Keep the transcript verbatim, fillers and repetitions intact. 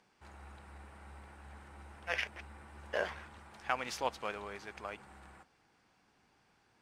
Yeah. How many slots, by the way? Is it like